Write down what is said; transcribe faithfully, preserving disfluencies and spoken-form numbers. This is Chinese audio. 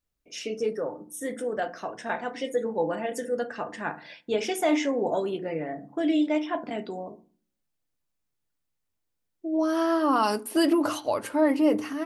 吃这种自助的烤串儿，它不是自助火锅，它是自助的烤串儿，也是三十五欧一个人，汇率应该差不太多。哇，自助烤串儿这也太